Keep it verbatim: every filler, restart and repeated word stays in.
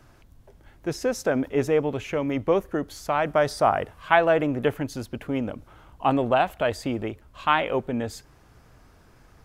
The system is able to show me both groups side by side, highlighting the differences between them. On the left, I see the high openness